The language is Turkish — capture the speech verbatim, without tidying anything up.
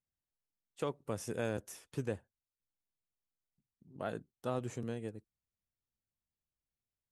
Çok basit. Evet. Pide. Bay- Daha düşünmeye gerek.